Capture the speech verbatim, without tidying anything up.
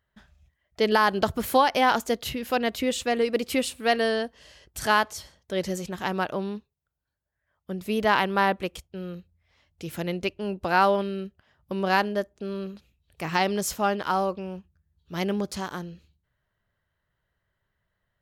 den Laden. Doch bevor er aus der Tür, von der Türschwelle über die Türschwelle trat, drehte er sich noch einmal um. Und wieder einmal blickten die von den dicken Brauen umrandeten, geheimnisvollen Augen meine Mutter an.